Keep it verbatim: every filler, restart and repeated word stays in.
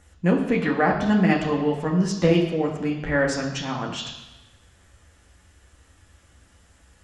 No figure wrapped in a mantle will from this day forth leave Paris unchallenged.